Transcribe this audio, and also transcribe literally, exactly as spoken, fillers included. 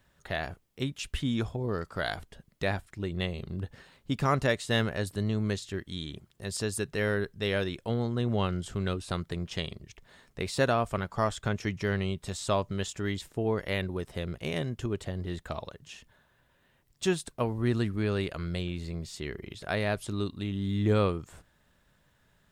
H P Horrorcraft, daftly named. He contacts them as the new Mister E and says that they're, they are the only ones who know something changed. They set off on a cross-country journey to solve mysteries for and with him and to attend his college. Just a really, really amazing series. I absolutely love